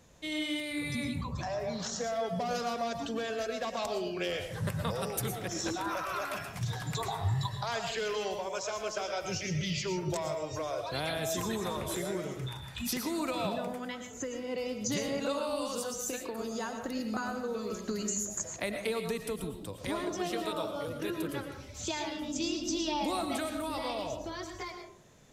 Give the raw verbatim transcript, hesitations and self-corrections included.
Ehi, un ballo della mattuella Rita Pavone. Angelo, ma siamo sa che tu sei biciubano, frate. Eh, sicuro, sicuro. Sicuro. Non essere geloso se con gli altri ballo il twist. E, e ho detto tutto. E ho facevo doppio, ho detto tutto. Siamo in G G M. Buongiorno uomo.